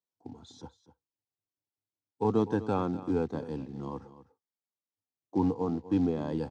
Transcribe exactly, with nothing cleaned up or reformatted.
nukkumassa. Odotetaan yötä, Elinor, kun on pimeää ja